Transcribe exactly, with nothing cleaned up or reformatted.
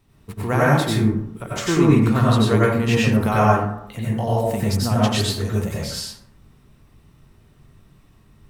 Gratitude uh, truly becomes a recognition of God in all things, not just the good things.